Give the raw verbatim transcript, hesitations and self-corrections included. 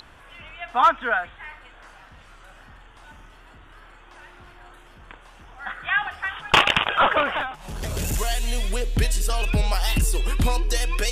Sponsor us. Brand new whip, bitches all up on my axle. Pump that bass.